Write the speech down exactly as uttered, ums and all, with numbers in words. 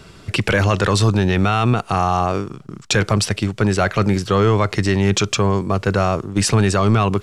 Taký prehľad rozhodne nemám a čerpám z takých úplne základných zdrojov a keď je niečo, čo ma teda vyslovene zaujíma alebo